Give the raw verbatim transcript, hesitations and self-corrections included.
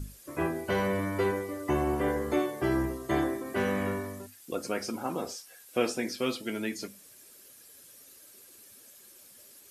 Let's make some hummus. First things first, we're going to need some